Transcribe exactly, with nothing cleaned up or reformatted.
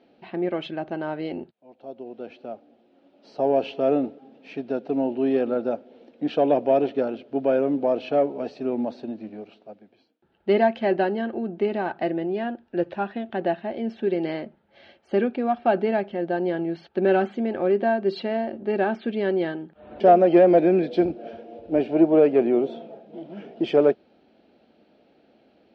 Hemi roşilata navin. Orta Doğu'da işte savaşların, şiddetin olduğu yerlerde inşallah barış gelir. Bu bayramın barışa vesile olmasını diliyoruz tabii biz. Dera Keldanyan u Dera Ermeniyan li taxên qedaxeyên Sûrîne. Serokê Vakfa Dera Keldanyan Yusuf di merasimên orêda diçe Dera Suryaniyan. Şu anda gelemediğimiz için mecburi buraya geliyoruz. İnşallah